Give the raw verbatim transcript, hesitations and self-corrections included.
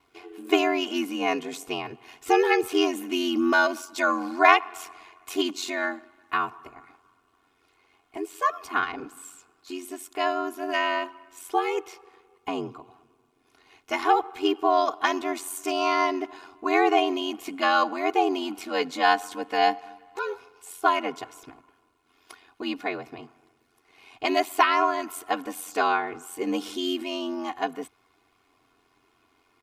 Very easy to understand. Sometimes he is the most direct teacher out there. And sometimes Jesus goes at a slight angle to help people understand where they need to go, where they need to adjust with a mm, slight adjustment. Will you pray with me? In the silence of the stars, in the heaving of the